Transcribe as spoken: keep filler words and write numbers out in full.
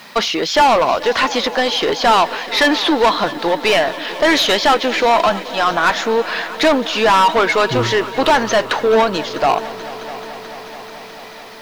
学校了，就他其实跟学校申诉过很多遍，但是学校就说哦，你要拿出证据啊，或者说就是不断的在拖，你知道。